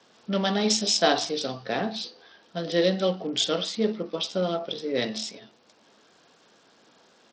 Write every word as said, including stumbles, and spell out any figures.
Nomenar i cessar, si és el cas, el gerent del Consorci a proposta de la Presidència.